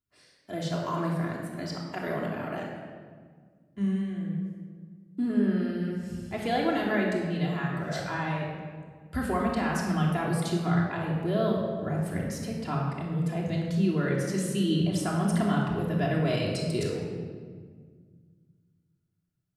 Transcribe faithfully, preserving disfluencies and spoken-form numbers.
that I show all my friends and I tell everyone about it. Mm. Hmm. I feel like whenever I do meet a hacker, I perform a task and I'm like, that was too hard. I will reference TikTok and will type in keywords to see if someone's come up with a better way to do